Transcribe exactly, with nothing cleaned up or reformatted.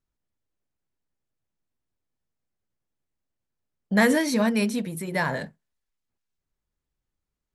男生喜欢年纪比自己大的。